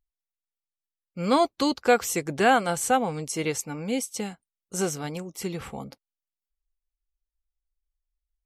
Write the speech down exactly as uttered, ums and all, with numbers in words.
Но тут, как всегда, на самом интересном месте зазвонил телефон.